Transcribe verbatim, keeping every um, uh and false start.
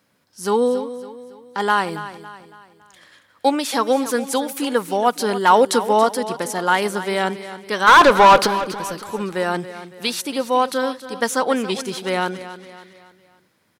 So allein. Um mich herum sind so viele Worte, laute Worte, die besser leise wären, gerade Worte, die besser krumm wären, wichtige Worte, die besser unwichtig wären.